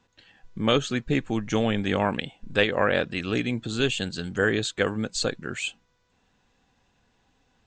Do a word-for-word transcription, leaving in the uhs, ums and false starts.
Mostly people join the Army. They are at the leading positions in various government sectors.